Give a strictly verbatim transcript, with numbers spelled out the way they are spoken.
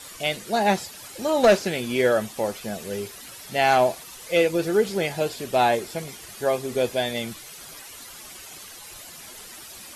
and last a little less than a year, unfortunately. Now, it was originally hosted by some girl who goes by the name